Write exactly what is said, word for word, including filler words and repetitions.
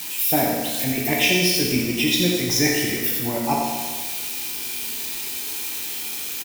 fact, and the actions of the legitimate executive were up